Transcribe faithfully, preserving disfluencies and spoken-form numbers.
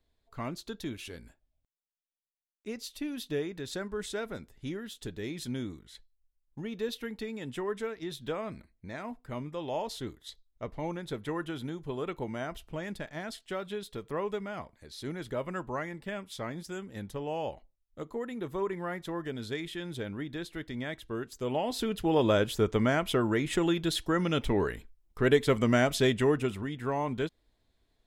Constitution. It's Tuesday, December seventh. Here's today's news. Redistricting in Georgia is done. Now come the lawsuits. Opponents of Georgia's new political maps plan to ask judges to throw them out as soon as Governor Brian Kemp signs them into law. According to voting rights organizations and redistricting experts, the lawsuits will allege that the maps are racially discriminatory. Critics of the map say Georgia's redrawn districts